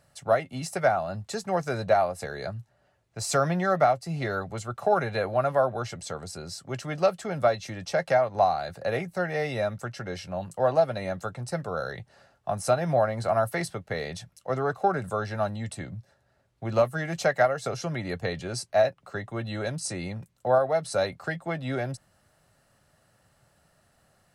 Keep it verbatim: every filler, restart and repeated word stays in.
It's right east of Allen, just north of the Dallas area. The sermon you're about to hear was recorded at one of our worship services, which we'd love to invite you to check out live at eight thirty a.m. for traditional or eleven a.m. for contemporary on Sunday mornings on our Facebook page or the recorded version on YouTube. We'd love for you to check out our social media pages at Creekwood U M C or our website, creekwood U M C.